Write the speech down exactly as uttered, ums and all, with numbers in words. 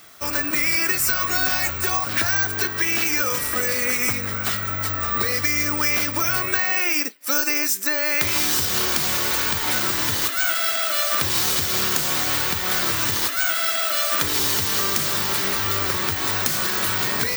All I need is some light, don't have to be afraid. Maybe we were made for these days.